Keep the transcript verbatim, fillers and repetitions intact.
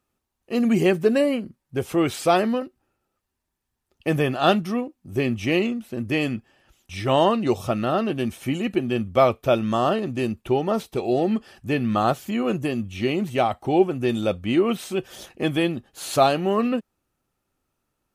And we have the name. The first Simon, and then Andrew, then James, and then John, Yochanan, and then Philip, and then Bartalmai, and then Thomas, Theom, then Matthew, and then James, Yaakov, and then Labius, and then Simon,